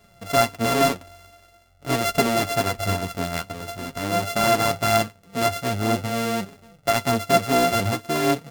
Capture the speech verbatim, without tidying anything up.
In fact, we were pretty excited for everything happening. And we're sorry about that. This will be back on schedule, and hopefully